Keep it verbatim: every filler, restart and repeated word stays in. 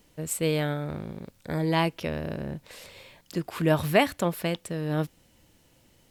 C'est un, un lac euh, de couleur verte, en fait, euh, un